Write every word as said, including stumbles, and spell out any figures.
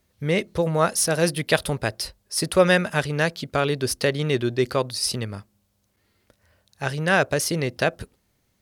Mais pour moi, ça reste du carton-pâte. C'est toi-même, Harina, qui parlais de Staline et de décors de cinéma. Harina a passé une étape